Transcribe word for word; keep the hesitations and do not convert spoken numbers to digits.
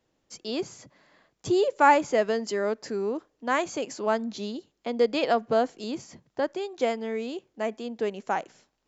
is T five seven zero two nine six one G and the date of birth is thirteen January nineteen twenty five